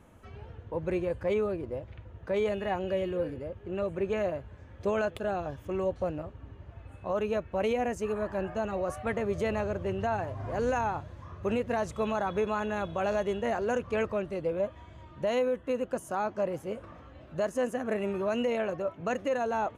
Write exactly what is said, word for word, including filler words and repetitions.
ಒಬ್ಬರಿಗೆ ಕೈ ಹೋಗಿದೆ, ಕೈ ಅಂದರೆ ಅಂಗೈಯಲ್ಲಿ ಹೋಗಿದೆ, ಇನ್ನೊಬ್ಬರಿಗೆ ತೋಳ ಹತ್ರ ಫುಲ್ ಓಪನ್ನು. ಅವರಿಗೆ ಪರಿಹಾರ ಸಿಗಬೇಕಂತ ನಾವು ಹೊಸಪೇಟೆ ವಿಜಯನಗರದಿಂದ ಎಲ್ಲ ಪುನೀತ್ ರಾಜ್ಕುಮಾರ್ ಅಭಿಮಾನ ಬಳಗದಿಂದ ಎಲ್ಲರೂ ಕೇಳ್ಕೊಳ್ತಿದ್ದೇವೆ. ದಯವಿಟ್ಟು ಇದಕ್ಕೆ ಸಹಕರಿಸಿ. ದರ್ಶನ್ ಸಾಹೇಬ್ರೆ, ನಿಮಗೆ ಒಂದೇ ಹೇಳೋದು, ಬರ್ತಿರಲ್ಲ